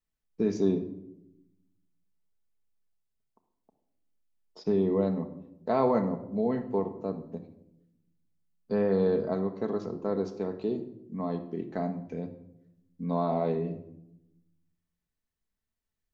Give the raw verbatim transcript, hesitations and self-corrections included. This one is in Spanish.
Sí, sí, sí, bueno. Ah, bueno, muy importante. Eh, algo que resaltar es que aquí no hay picante, no hay...